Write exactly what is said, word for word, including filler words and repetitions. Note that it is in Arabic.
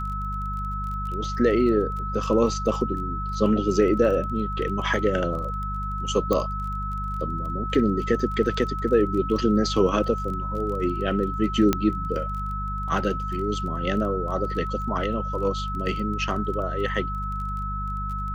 تبص تلاقي انت خلاص تاخد النظام الغذائي ده يعني كأنه حاجة مصدقة. طب ما ممكن اللي كاتب كده كاتب كده بيضر الناس، هو هدفه ان هو يعمل فيديو يجيب عدد فيوز معينة وعدد لايكات معينة وخلاص، ما يهمش عنده بقى اي حاجة.